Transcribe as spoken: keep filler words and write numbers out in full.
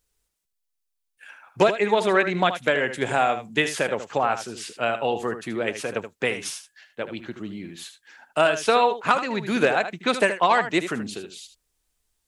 But it was already much better to have this set of classes uh, over to a set of base that we could reuse. Uh, so how did we do that? Because there are differences